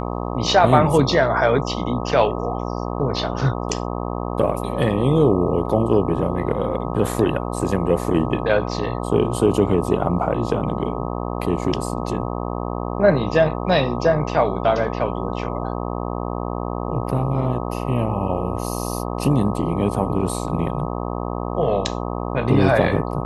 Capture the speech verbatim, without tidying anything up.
你下班后竟然还有体力跳舞，这么强？对啊，哎、欸，因为我工作比较那个比较 free 啊，时间比较 free 一点，了解，所以所以就可以自己安排一下那个可以去的时间。那你这样，那你这样跳舞大概跳多久啊？我大概跳，今年底应该差不多就十年了。哦，很厉害、欸。